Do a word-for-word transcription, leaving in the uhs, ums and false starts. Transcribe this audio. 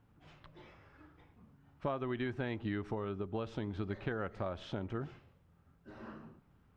Father, we do thank you for the blessings of the Caritas Center.